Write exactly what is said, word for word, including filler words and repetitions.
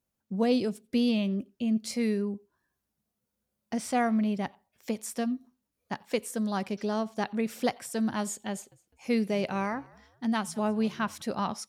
way of being into a ceremony that fits them, that fits them like a glove, that reflects them as, as who they are. And that's why we have to ask